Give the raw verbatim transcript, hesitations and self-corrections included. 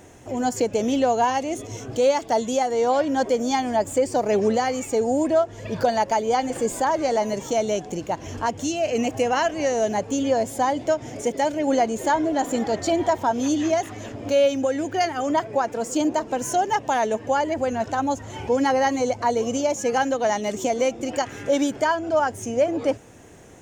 Unos siete mil hogares que hasta el día de hoy no tenían un acceso regular y seguro y con la calidad necesaria a la energía eléctrica. Aquí en este barrio de Don Atilio de Salto se están regularizando unas ciento ochenta familias que involucran a unas cuatrocientas personas, para los cuales, bueno, estamos con una gran alegría llegando con la energía eléctrica, evitando accidentes.